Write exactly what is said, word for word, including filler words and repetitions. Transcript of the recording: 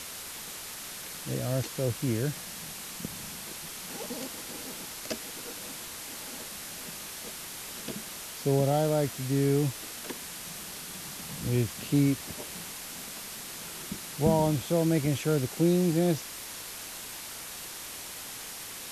They are still here. So what I like to do is keep, well, I'm still making sure the queen's in his